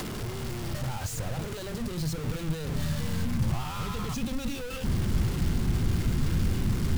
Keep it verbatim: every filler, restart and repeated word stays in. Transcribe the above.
Basta, la, la gente se sorprende. Ah, mi è piaciuto il mio Dio.